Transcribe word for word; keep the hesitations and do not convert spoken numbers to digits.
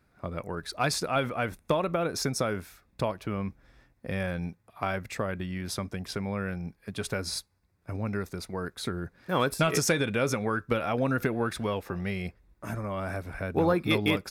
how that works. I, I've, I've thought about it since I've talked to him, and I've tried to use something similar, and it just has, I wonder if this works, or no, it's not it, to say that it doesn't work, but I wonder if it works well for me. I don't know. I haven't had well, no, like no it, luck